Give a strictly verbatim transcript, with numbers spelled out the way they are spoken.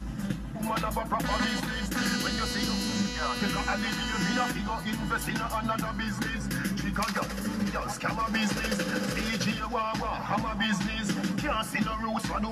Woman have a proper business. When you see you, take a holiday, you go invest in another business. Trick a girl, girl scam a business. D J Wawa, have a business. Can't see no roots for